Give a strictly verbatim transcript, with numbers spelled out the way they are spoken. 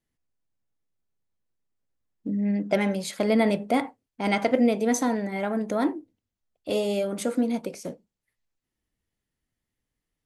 مم، تمام مش خلينا نبدأ. هنعتبر ان دي مثلا راوند واحد، إيه ونشوف مين هتكسب.